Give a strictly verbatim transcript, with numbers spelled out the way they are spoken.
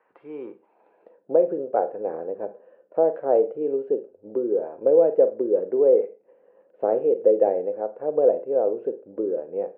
ที่ไม่พึงปรารถนานะครับถ้าใครที่รู้สึกเบื่อไม่ว่าจะเบื่อด้วยสาเหตุใดๆนะครับถ้าเมื่อไหร่ที่เรารู้สึกเบื่อเนี่ย